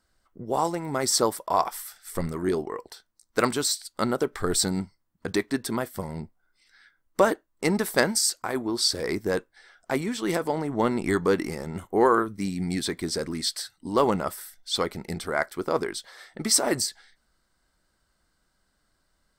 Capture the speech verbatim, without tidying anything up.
walling myself off from the real world, that I'm just another person addicted to my phone. But in defense, I will say that I usually have only one earbud in, or the music is at least low enough so I can interact with others. And besides,